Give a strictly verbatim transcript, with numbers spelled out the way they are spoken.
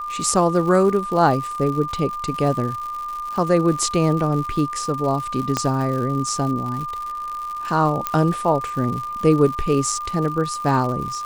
She saw the road of life they would take together, how they would stand on peaks of lofty desire in sunlight, how, unfaltering, they would pace tenebrous valleys